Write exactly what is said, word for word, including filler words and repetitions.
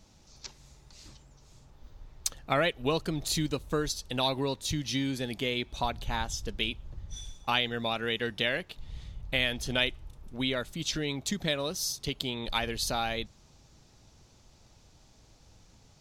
All right, welcome to the first inaugural Two Jews and a Gay podcast debate. I am your moderator, Derek, and tonight we are featuring two panelists taking either side.